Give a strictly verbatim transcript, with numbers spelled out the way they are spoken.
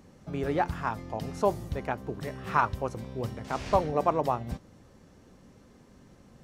มีระยะห่างของส้มในการปลูกเนี่ยห่างพอสมควรนะครับต้องระมัดระวัง